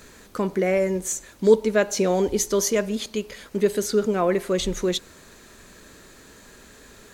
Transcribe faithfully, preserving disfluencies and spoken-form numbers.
Compliance, Motivation ist da sehr wichtig und wir versuchen auch alle falschen Vorstellungen